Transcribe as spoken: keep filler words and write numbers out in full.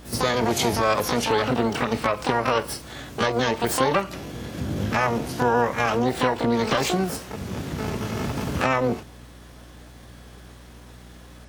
Standard, which is uh, essentially one hundred twenty-five kilohertz magnetic receiver um, for uh, near-field communications. Um,